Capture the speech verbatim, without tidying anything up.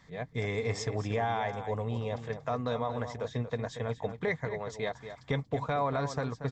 ¿ya? Eh, en seguridad, en economía, enfrentando además una situación internacional compleja, como decía, que ha empujado al alza de los precios